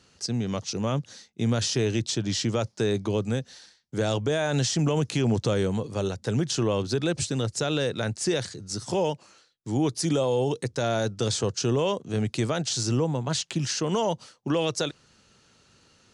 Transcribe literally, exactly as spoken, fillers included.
יוצאים יימח שמם, עם השארית של ישיבת גרודנה, והרבה אנשים לא מכירים אותו היום, אבל התלמיד שלו, הרב זאב אפשטיין, רצה להנציח את זכרו, והוא הוציא לאור את הדרשות שלו, ומכיוון שזה לא ממש כלשונו, הוא לא רצה...